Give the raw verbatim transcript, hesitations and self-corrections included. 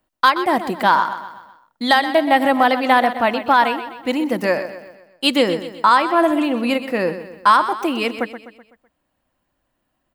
Antarctica London நகரம் அளவிலான பனிப்பாறை பிரிந்தது. இது ஆய்வாளர்களின் உயிருக்கு ஆபத்தை ஏற்படுத்த